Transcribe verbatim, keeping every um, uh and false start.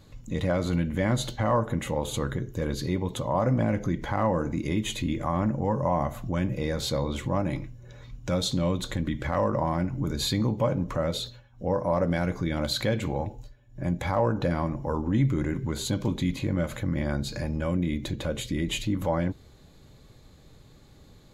It has an advanced power control circuit that is able to automatically power the H T on or off when A S L is running. Thus, nodes can be powered on with a single button press or automatically on a schedule, and powered down or rebooted with simple D T M F commands and no need to touch the H T volume